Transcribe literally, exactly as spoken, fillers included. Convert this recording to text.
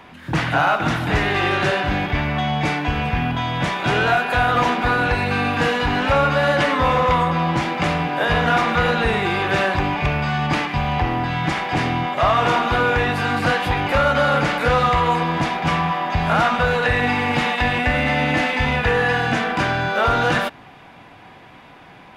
I've been feeling like I don't believe in love anymore, and I'm believing all of the reasons that you're gonna go. I'm believing.